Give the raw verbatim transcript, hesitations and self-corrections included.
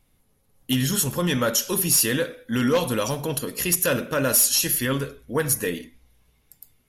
Il joue son premier match officiel le lors de la rencontre Crystal Palace-Sheffield Wednesday.